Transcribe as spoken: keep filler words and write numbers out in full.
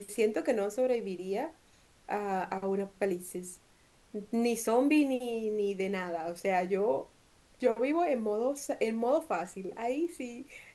siento que no sobreviviría a, a un apocalipsis. Ni zombie ni, ni de nada. O sea, yo, yo vivo en modo, sa- en modo fácil. Ahí sí.